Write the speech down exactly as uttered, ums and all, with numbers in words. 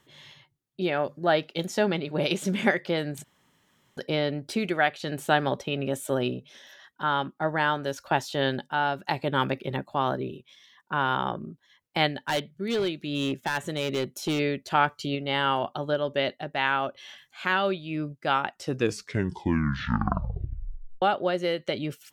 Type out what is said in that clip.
You know, like in so many ways, Americans in two directions simultaneously um, around this question of economic inequality. Um, and I'd really be fascinated to talk to you now a little bit about how you got to this conclusion. What was it that you